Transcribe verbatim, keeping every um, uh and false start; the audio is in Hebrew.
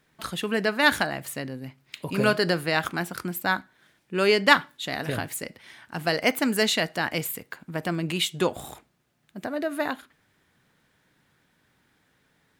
חשוב לדווח על ההפסד הזה. Okay. אם לא תדווח, מס הכנסה לא ידע שהיה כן. לך הפסד. אבל עצם זה שאתה עסק, ואתה מגיש דוח, אתה מדווח.